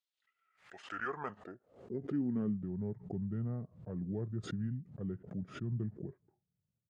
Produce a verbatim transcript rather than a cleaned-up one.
Posteriormente, un tribunal de honor condena al guardia civil a la expulsión del cuerpo.